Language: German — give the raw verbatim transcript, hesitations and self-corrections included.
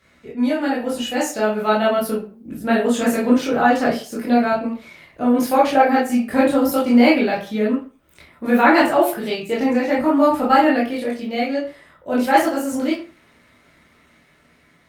Mir und meiner großen Schwester, wir waren damals so, meine große Schwester Grundschulalter, ich so Kindergarten, äh, uns vorgeschlagen hat, sie könnte uns doch die Nägel lackieren. Und wir waren ganz aufgeregt. Sie hat dann gesagt, ja, komm morgen vorbei, dann lackiere ich euch die Nägel. Und ich weiß noch, dass es ein